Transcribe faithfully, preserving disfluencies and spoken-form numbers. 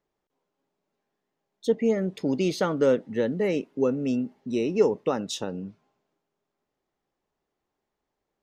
这片土地上的人类文明也有断层。